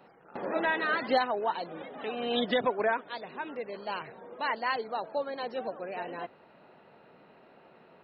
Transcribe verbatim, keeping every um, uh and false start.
Sunana Hajiya Hauwa Ali. Kin jefa ƙuri'a? Alhamdulillah. Ba layi ba komai na jefa ƙuri'a na.